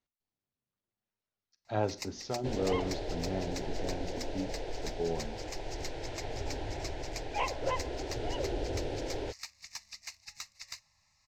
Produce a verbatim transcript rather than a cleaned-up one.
As the sun rose, the men began to beat the boy.